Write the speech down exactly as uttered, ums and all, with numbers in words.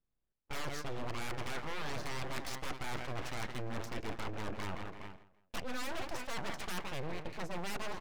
absolutely, but I always say the next step after the tracking once they get that word down. You know, I like to start with tracking, right? Because a lot of